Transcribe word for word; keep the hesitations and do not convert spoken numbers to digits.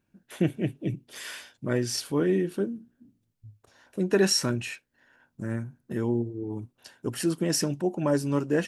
Mas foi, foi, foi interessante, né? Eu, eu preciso conhecer um pouco mais do Nordeste